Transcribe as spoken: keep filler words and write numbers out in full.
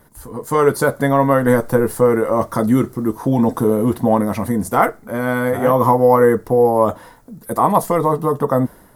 förutsättningar och möjligheter för ökad djurproduktion och utmaningar som finns där. Jag har varit på ett annat företagsbesök klockan